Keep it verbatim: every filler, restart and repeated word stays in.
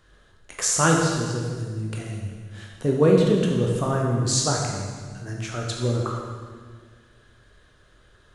Excited as if with a new game, they waited until the firing was slackening and then tried to run across.